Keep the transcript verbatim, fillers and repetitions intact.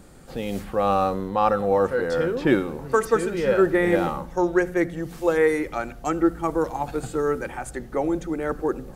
Scene from Modern Warfare two. First-person shooter yeah. game, yeah. horrific. You play an undercover officer that has to go into an airport and